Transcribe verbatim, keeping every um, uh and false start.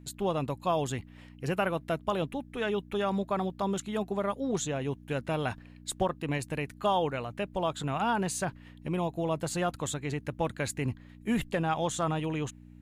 tuotantokausi. Ja se tarkoittaa, että paljon tuttuja juttuja on mukana, mutta on myöskin jonkun verran uusia juttuja tällä Sporttimeisterit-kaudella. Teppo Laaksonen on äänessä ja minua kuullaan tässä jatkossakin sitten podcastin yhtenä osana. Julius